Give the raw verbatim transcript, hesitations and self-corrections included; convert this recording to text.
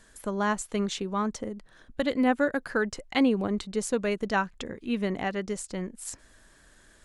It's the last thing she wanted, but it never occurred to anyone to disobey the doctor, even at a distance.